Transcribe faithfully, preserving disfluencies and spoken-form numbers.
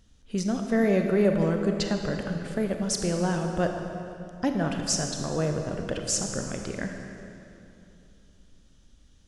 He's not very agreeable or good-tempered. I'm afraid it must be allowed, but I'd not have sent him away without a bit of supper, my dear.